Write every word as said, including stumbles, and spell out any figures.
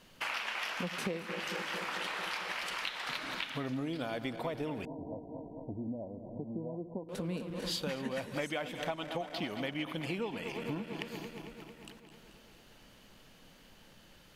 Okay. Well, Marina, I've been quite ill, as you know, but you never talk to me. So uh, maybe I should come and talk to you. Maybe you can heal me. Hmm?